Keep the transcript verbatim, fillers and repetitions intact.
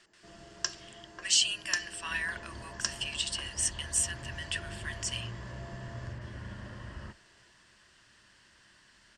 Machine gun fire awoke the fugitives and sent them into a frenzy.